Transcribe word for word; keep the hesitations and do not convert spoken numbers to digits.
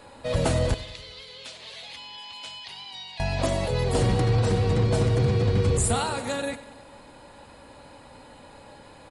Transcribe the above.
सागर